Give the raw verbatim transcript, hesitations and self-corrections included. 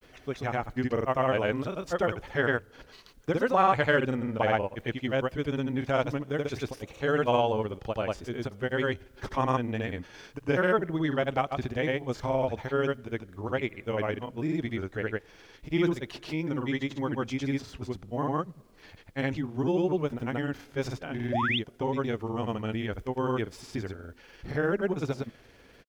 which you have to do both are. Let's start with Herod. There's a lot of Herod in the Bible. If, if you read through the New Testament, there's just like Herod all over the place. It's a very common name. The Herod we read about today was called Herod the Great, though I don't believe he was great. He was a king in the region where Jesus was born, and he ruled with an iron fist under the authority of Rome and the authority of Caesar. Herod was a